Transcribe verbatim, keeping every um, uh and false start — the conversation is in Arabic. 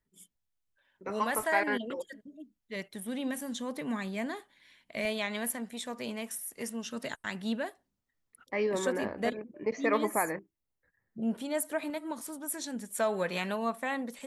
بفكر ومثلا فعلا لو انت أروح. هتروحي تزوري مثلا شواطئ معينة، آه، يعني مثلا في شاطئ هناك اسمه شاطئ عجيبة. أيوة، ما الشاطئ أنا ده ده اللي نفسي في أروحه ناس فعلا. في ناس تروح هناك مخصوص بس عشان تتصور، يعني هو فعلا